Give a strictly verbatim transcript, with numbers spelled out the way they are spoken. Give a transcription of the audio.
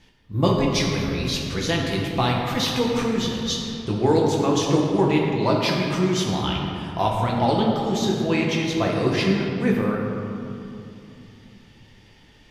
Mobituaries presented by Crystal Cruises, the world's most awarded luxury cruise line, offering all-inclusive voyages by ocean, river,